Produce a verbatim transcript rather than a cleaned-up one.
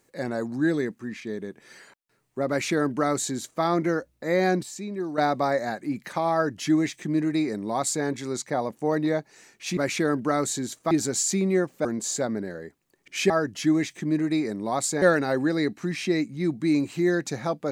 and I really appreciate it. Rabbi Sharon Brous is founder and senior rabbi at Ikar Jewish Community in Los Angeles, California. She, Rabbi Sharon Brous is, is a senior in seminary. Ikar Jewish Community in Los Angeles. Sharon, I really appreciate you being here to help us